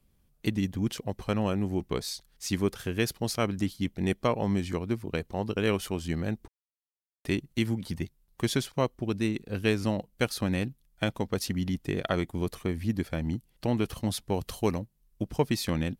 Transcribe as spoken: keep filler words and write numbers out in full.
et des doutes en prenant un nouveau poste. Si votre responsable d'équipe n'est pas en mesure de vous répondre, les ressources humaines pourront et vous guider. Que ce soit pour des raisons personnelles, incompatibilité avec votre vie de famille, temps de transport trop long ou professionnel,